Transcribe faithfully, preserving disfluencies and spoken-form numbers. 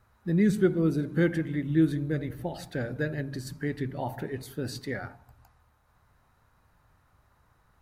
The newspaper was reportedly losing money faster than anticipated after its first year.